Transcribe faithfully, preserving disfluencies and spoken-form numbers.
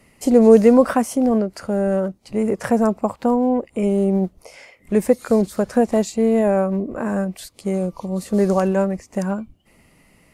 Si le mot démocratie dans notre intitulé est très important, et le fait qu'on soit très attaché euh, à tout ce qui est Convention des droits de l'homme, et cetera,